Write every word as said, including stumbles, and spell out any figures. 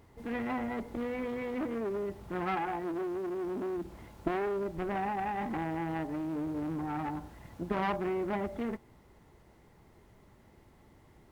Добрий вечір.